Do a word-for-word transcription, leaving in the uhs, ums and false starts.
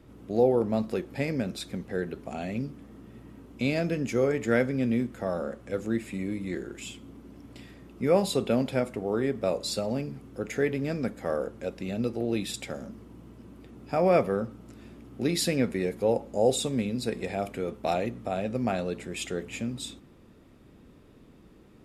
lower monthly payments compared to buying, and enjoy driving a new car every few years. You also don't have to worry about selling or trading in the car at the end of the lease term. However, leasing a vehicle also means that you have to abide by the mileage restrictions,